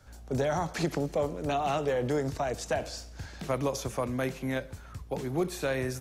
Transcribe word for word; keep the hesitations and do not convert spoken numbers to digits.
But there are people now out there doing five steps. I've had lots of fun making it. What we would say is